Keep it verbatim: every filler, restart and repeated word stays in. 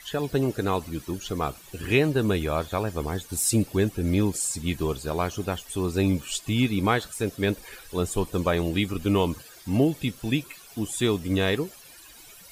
Ela tem um canal de YouTube chamado Renda Maior, já leva mais de cinquenta mil seguidores. Ela ajuda as pessoas a investir e mais recentemente lançou também um livro de nome Multiplique o Seu Dinheiro.